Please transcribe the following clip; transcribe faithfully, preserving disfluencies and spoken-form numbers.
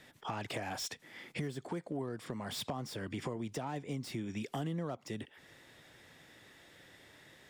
podcast. Here's a quick word from our sponsor before we dive into the uninterrupted